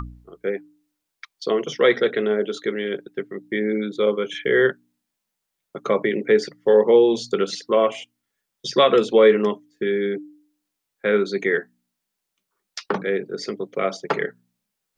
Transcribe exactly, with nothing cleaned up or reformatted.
Okay, so I'm just right clicking now, just giving you different views of it here. I copied and pasted four holes to the slot. The slot is wide enough to house a gear. Okay, a simple plastic gear.